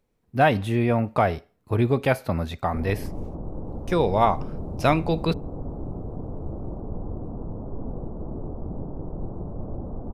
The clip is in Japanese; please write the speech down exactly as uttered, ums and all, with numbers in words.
だいじゅうよんかいゴリゴキャストの時間です。今日は残酷